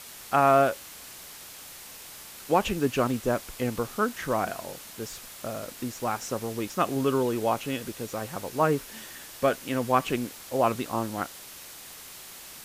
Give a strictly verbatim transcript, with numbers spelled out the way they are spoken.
Uh, watching the Johnny Depp Amber Heard trial this uh, these last several weeks, not literally watching it because I have a life, but, you know, watching a lot of the online